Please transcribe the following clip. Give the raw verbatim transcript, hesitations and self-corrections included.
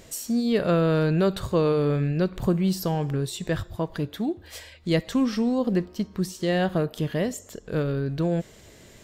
Si euh, notre, euh, notre produit semble super propre et tout, il y a toujours des petites poussières euh, qui restent, euh, dont